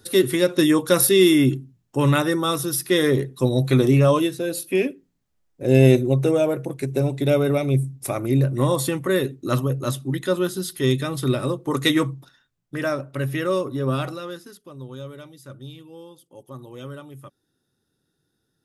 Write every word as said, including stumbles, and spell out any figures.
Es que fíjate, yo casi con nadie más es que como que le diga, oye, ¿sabes qué? Eh, no te voy a ver porque tengo que ir a ver a mi familia. No, siempre las, ve- las únicas veces que he cancelado, porque yo, mira, prefiero llevarla a veces cuando voy a ver a mis amigos o cuando voy a ver a mi familia.